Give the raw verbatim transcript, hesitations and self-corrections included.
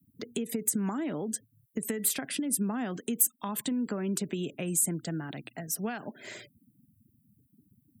if it's mild, if the obstruction is mild, it's often going to be asymptomatic as well.